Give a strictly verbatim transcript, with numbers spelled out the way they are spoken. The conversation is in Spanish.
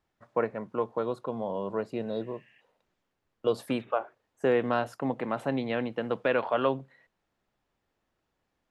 por ejemplo, juegos como Resident Evil, los FIFA, se ve más como que más aniñado Nintendo, pero Hollow